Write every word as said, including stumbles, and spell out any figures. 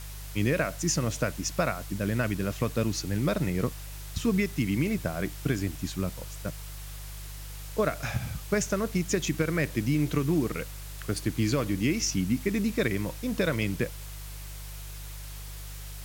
I razzi sono stati sparati dalle navi della flotta russa nel Mar Nero su obiettivi militari presenti sulla costa. Ora, questa notizia ci permette di introdurre questo episodio di Aesidi che dedicheremo interamente